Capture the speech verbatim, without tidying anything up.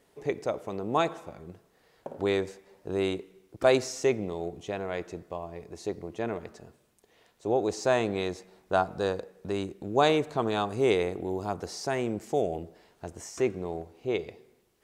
Picked up from the microphone with the bass signal generated by the signal generator. So what we're saying is that the, the wave coming out here will have the same form as the signal here.